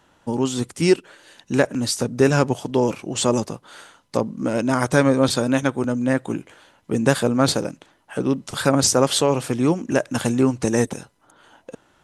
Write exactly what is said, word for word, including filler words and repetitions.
ورز كتير، لا نستبدلها بخضار وسلطة. طب ما نعتمد مثلا ان احنا كنا بناكل، بندخل مثلا حدود خمس تلاف سعر في اليوم، لا نخليهم ثلاثة.